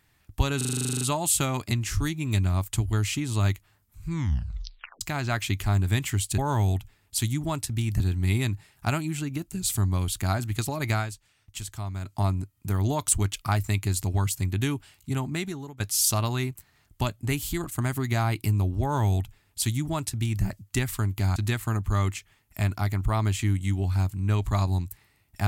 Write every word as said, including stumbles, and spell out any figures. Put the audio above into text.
but is also intriguing enough to where she's like, hmm, this guy's actually kind of interested in the world, so you want to be that in me. And I don't usually get this from most guys, because a lot of guys just comment on their looks, which I think is the worst thing to do, you know, maybe a little bit subtly, but they hear it from every guy in the world. So you want to be that different guy, a different approach, and I can promise you, you will have no problem